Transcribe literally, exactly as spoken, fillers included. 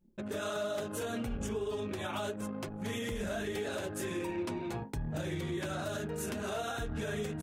جمعت في هيئة هيأتها كي